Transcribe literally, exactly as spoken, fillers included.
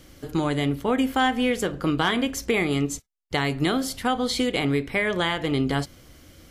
With more than forty-five years of combined experience, diagnose, troubleshoot, and repair lab and industrial